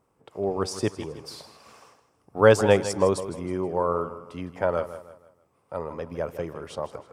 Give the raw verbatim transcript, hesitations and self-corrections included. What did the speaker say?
or recipients resonates most with you, or do you kind of, I don't know, maybe you got a favorite or something?